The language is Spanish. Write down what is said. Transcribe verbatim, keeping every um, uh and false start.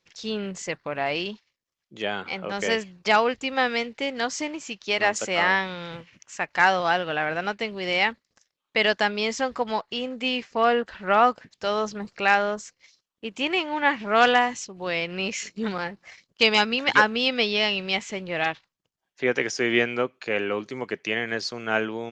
quince por ahí. Ya, Entonces, ok. ya últimamente no sé ni No siquiera han se sacado. han sacado algo, la verdad no tengo idea, pero también son como indie, folk, rock, todos mezclados y tienen unas rolas buenísimas que me- a mí, me- a Fíjate, mí me llegan y me hacen llorar. fíjate que estoy viendo que lo último que tienen es un álbum